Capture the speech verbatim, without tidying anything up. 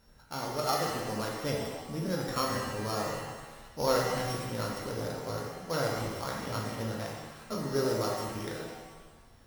uh, what other people might think. Leave it in the comments below, or message me on Twitter, or wherever you find me on the internet. I would really love to hear